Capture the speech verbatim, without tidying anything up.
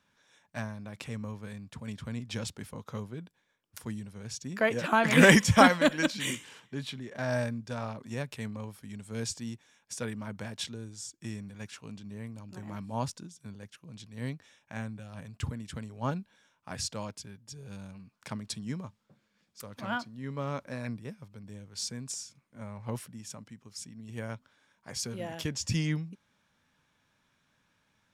And I came over in twenty twenty, just before COVID, for university. Great yeah. timing. Great timing, literally. literally. And uh, yeah, came over for university, studied my bachelor's in electrical engineering. Now I'm doing nice. my master's in electrical engineering. And uh, in twenty twenty-one, I started um, coming to Numa. So I came wow. to Numa, and yeah, I've been there ever since. Uh, hopefully some people have seen me here. I serve yeah. in the kids team.